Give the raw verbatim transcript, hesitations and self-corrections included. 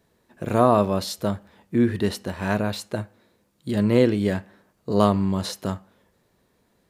raavasta yhdestä härästä ja neljä lammasta